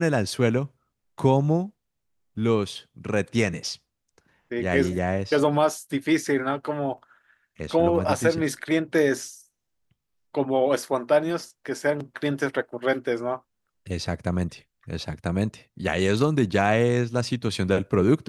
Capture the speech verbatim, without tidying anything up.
el anzuelo, ¿cómo los retienes? Sí, Y que ahí es, ya que es es, lo más difícil, ¿no? Cómo, eso es lo cómo más hacer difícil. mis clientes como espontáneos que sean clientes recurrentes, ¿no? Exactamente, exactamente. Y ahí es donde ya es la situación del producto.